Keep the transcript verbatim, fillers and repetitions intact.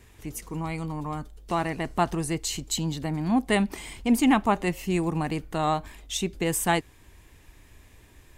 Fiți cu noi în următoarele patruzeci și cinci de minute. Emisiunea poate fi urmărită și pe site